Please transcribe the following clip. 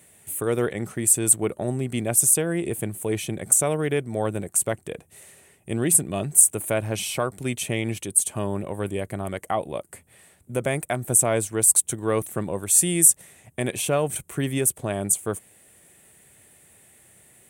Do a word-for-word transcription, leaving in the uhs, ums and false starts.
Further increases would only be necessary if inflation accelerated more than expected. In recent months, the Fed has sharply changed its tone over the economic outlook. The bank emphasized risks to growth from overseas, and it shelved previous plans for